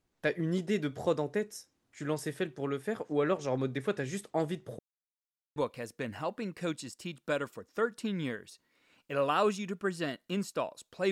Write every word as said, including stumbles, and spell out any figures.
t'as une idée de prod en tête, tu lances F L pour le faire, ou alors genre en mode des fois t'as juste envie de pro. Book has been helping coaches teach better for thirteen years. It allows you to present installs, play